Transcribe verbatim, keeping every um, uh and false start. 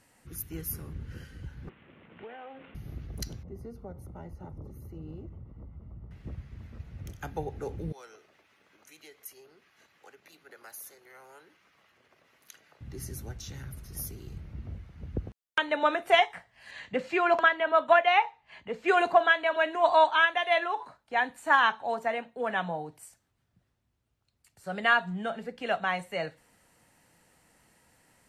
It's there. So well, this is what Spice have to say about the whole video thing, or the people that must send around. This is what she have to say. And them when me take the few look man them will go there. The few look man them will know how under they look can talk out of them own mouths. So me not have nothing to kill up myself.